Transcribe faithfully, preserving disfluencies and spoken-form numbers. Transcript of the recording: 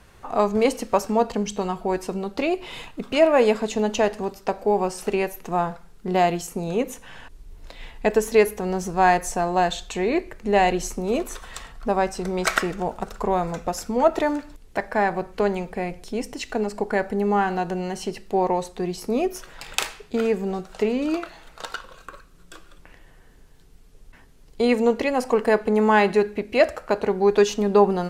Вместе посмотрим, что находится внутри. И первое, я хочу начать вот с такого средства для ресниц. Это средство называется Lash Trick для ресниц. Давайте вместе его откроем и посмотрим. Такая вот тоненькая кисточка, насколько я понимаю, надо наносить по росту ресниц. И внутри... И внутри, насколько я понимаю, идет пипетка, которая будет очень удобно